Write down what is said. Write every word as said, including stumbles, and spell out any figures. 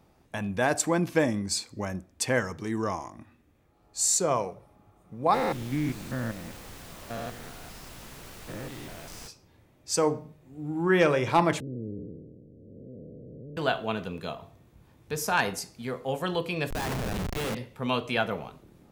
And that's when things went terribly wrong. So, why did you turn? Uh, yes. So, really, how much? Let one of them go. Besides, you're overlooking the fact that I did promote the other one.